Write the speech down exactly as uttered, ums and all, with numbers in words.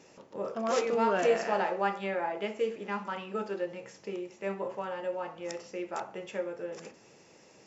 work work in one place for like one year right then save enough money go to the next place then work for another one year to save up then travel to the next